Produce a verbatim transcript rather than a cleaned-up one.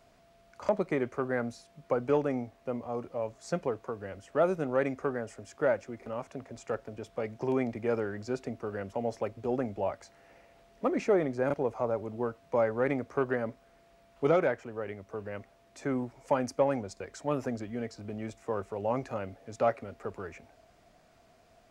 complicated programs by building them out of simpler programs. Rather than writing programs from scratch, we can often construct them just by gluing together existing programs, almost like building blocks. Let me show you an example of how that would work by writing a program, without actually writing a program, to find spelling mistakes. One of the things that Unix has been used for for a long time is document preparation.